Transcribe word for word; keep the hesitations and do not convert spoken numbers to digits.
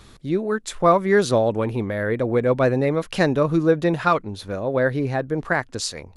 You were twelve years old when he married a widow by the name of Kendall who lived in Houghtonsville, where he had been practicing.